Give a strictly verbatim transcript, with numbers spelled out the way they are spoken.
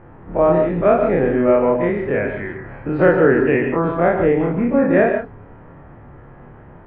Well, he's investigating a new M L K statue. The Secretary of State first met King when he played the